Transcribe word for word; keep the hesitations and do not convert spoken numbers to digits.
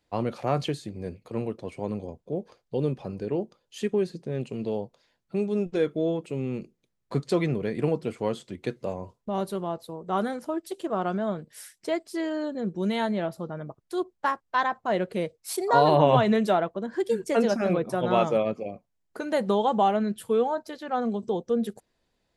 마음을 가라앉힐 수 있는 그런 걸 더 좋아하는 것 같고, 너는 반대로 쉬고 있을 때는 좀 더 흥분되고 좀 극적인 노래 이런 것들을 좋아할 수도 있겠다. 맞아, 맞아. 나는 솔직히 말하면 재즈는 문외한이라서 나는 막 뚜빠 빠라빠 이렇게 신나는 것만 아, 있는 줄 알았거든. 흑인 재즈 같은 거 한창, 어, 있잖아. 맞아, 맞아. 근데 너가 말하는 조용한 재즈라는 것도 어떤지